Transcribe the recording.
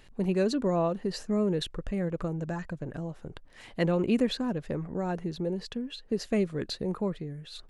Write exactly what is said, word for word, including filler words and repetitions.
When he goes abroad, his throne is prepared upon the back of an elephant, and on either side of him ride his ministers, his favorites, and courtiers.